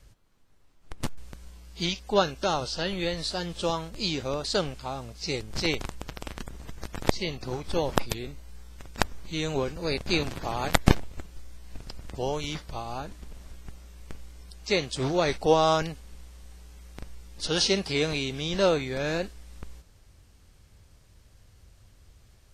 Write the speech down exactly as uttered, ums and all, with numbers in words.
一贯道神源山庄义和圣堂简介，信徒作品，英文未定版，国语版。建筑外观，慈心亭与弥勒园。